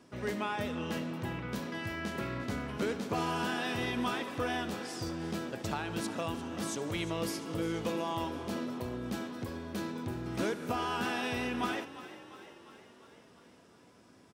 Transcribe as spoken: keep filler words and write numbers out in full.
Every mile. Goodbye, my friends, the time has come, so we must move along. Goodbye, my